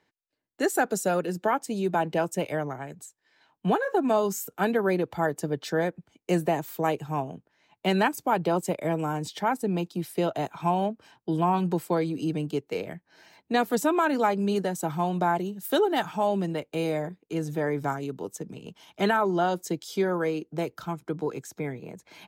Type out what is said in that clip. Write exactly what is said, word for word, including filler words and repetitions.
This episode is brought to you by Delta Airlines. One of the most underrated parts of a trip is that flight home. And that's why Delta Airlines tries to make you feel at home long before you even get there. Now, for somebody like me that's a homebody, feeling at home in the air is very valuable to me. And I love to curate that comfortable experience.